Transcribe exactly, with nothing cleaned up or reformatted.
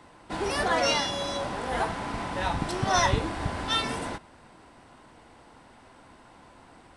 Ja. Ja.